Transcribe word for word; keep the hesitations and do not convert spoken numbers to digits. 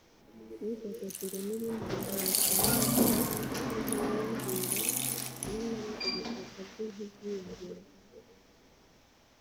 imyidagaduro n'ibindi bitandukanye nk'inyongera, nyamara ubutaka bwo ntibyiyongere.